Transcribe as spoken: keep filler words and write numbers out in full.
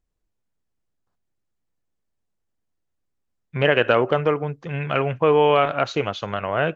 Mira que estaba buscando algún, un- algún juego a- así más o menos, ¿eh?